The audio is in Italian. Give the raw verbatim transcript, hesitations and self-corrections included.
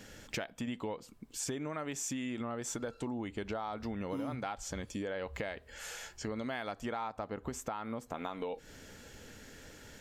Cioè, ti dico, se non avessi non avesse detto lui che già a giugno voleva mm. andarsene, ti direi ok. Secondo me la tirata per quest'anno sta andando